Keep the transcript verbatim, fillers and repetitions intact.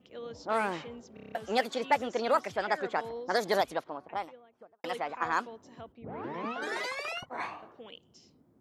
Нет, через пять минут тренировка, все, надо отключаться. Надо же держать себя в тонусе, правильно? На связи, ага.